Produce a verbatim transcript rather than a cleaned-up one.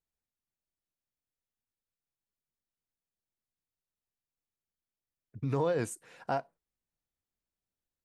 No es. Ah,